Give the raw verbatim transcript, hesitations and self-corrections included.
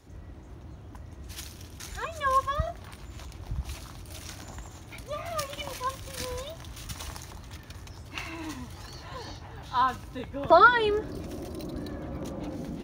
Hi, Nova. Yeah, are you gonna come to me? Obstacle. Climb.